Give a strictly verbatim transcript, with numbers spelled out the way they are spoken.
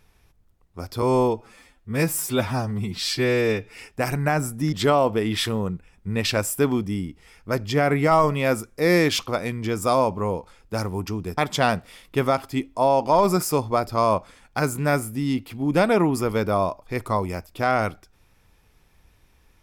و تو مثل همیشه در نزدیک جا به ایشون نشسته بودی و جریانی از عشق و انجذاب رو در وجودت. هرچند که وقتی آغاز صحبت‌ها از نزدیک بودن روز وداع حکایت کرد،